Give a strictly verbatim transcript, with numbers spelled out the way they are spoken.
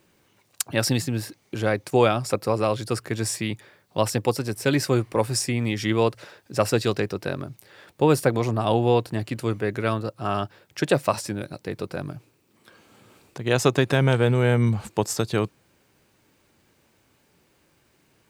ja si myslím, že aj tvoja srdcová záležitosť, keďže si vlastne v podstate celý svoj profesijný život zasvetil tejto téme. Povedz tak možno na úvod nejaký tvoj background a čo ťa fascinuje na tejto téme? Tak ja sa tej téme venujem v podstate od